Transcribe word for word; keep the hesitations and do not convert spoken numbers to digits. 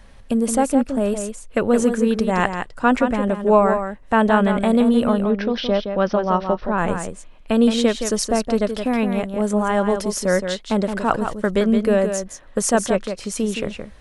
In the second place, it was agreed that contraband of war found on an enemy or neutral ship was a lawful prize. Any ship suspected of carrying it was liable to search, and if caught with forbidden goods, was subject to seizure.